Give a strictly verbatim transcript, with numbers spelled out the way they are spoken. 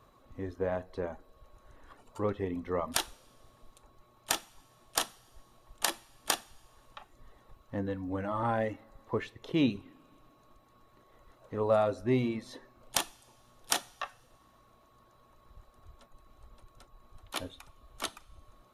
is that uh, rotating drum. And then when I push the key, it allows these, that's